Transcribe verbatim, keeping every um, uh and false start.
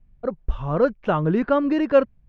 अरे, फारच चांगली कामगिरी कर